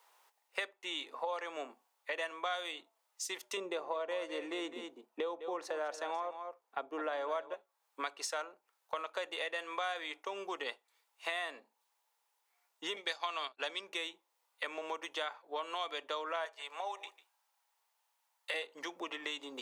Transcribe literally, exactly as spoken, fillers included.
heɓti hoore mum eɗen mbawi siftinde hooreje leydi Léopold Sédar Senghor, Abdoulaye Wade, Macky Sall, kono kadi eɗen mbawi tongude hen yimɓe hono Lamine Gueye e Mamadou Dia wonnoɓe dawlaji mawɗi e juɓɓude leydi ndi.